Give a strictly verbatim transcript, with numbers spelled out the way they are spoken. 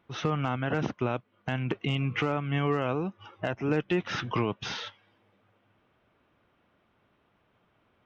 Also numerous club and intramural athletics groups.